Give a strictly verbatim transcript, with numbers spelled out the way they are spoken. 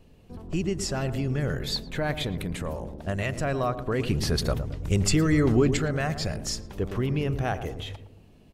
Heated side view mirrors, traction control, an anti-lock braking system, interior wood trim accents, the premium package.